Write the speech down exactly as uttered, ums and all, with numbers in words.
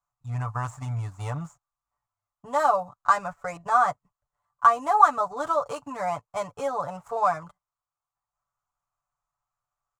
university museums? No, I'm afraid not. I know I'm a little ignorant and ill-informed.